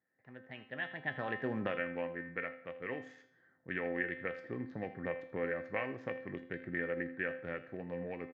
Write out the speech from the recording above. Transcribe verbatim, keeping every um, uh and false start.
Jag kan väl tänka mig att han kanske har lite ondare än vad han vill berätta för oss. Och jag och Erik Westlund som var på plats på Örjans vall satt för att spekulera lite i att det här två noll målet